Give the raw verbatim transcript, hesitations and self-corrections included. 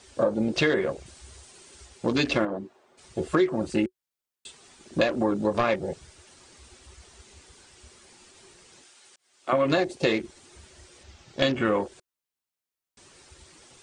of the material will determine the frequency that word will vibrate. I will next take and drill